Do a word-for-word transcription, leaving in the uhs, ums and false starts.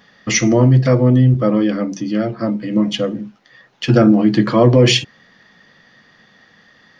با شما می‌توانیم برای همدیگر همپیمان شویم، چه در محیط کار باشید